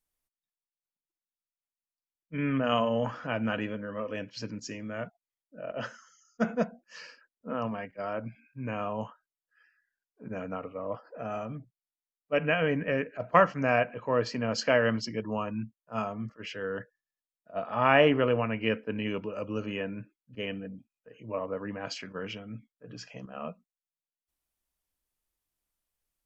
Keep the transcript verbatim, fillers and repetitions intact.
No, I'm not even remotely interested in seeing that. Uh, oh my God, no, no, not at all. Um, but no, I mean, it, apart from that, of course, you know, Skyrim is a good one, um, for sure. Uh, I really want to get the new Obl- Oblivion game, that, well, the remastered version that just came out.